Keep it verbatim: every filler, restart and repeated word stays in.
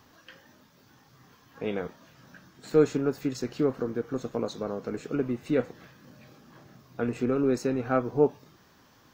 You know, so should not feel secure from the applause of Allah subhanahu wa ta'ala. You should only be fearful, and you should always have hope